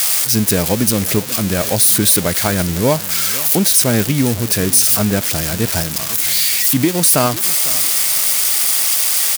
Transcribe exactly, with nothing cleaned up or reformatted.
sind der Robinson Club an der Ostküste bei Caya Menor und zwei Rio Hotels an der Playa de Palma. Iberostar